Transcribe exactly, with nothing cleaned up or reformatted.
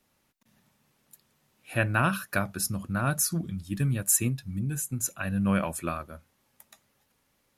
Hernach gab es noch nahezu in jedem Jahrzehnt mindestens eine Neuauflage.